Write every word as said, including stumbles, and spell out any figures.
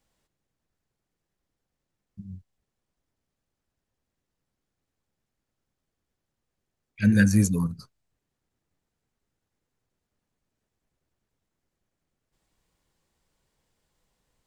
كان لذيذ برضه.